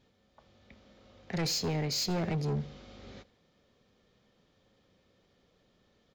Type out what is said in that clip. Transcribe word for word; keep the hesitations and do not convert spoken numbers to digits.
россия россия один